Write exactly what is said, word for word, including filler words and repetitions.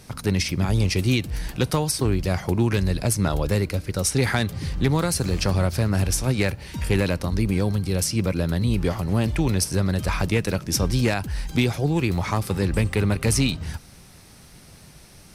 عقد اجتماعي جديد للتوصل إلى حلول للأزمة، وذلك في تصريح لمراسل الجوهرة فامه صغير خلال تنظيم يوم دراسي برلماني بعنوان تونس زمن التحديات الاقتصادية بحضور محافظ البنك المركزي.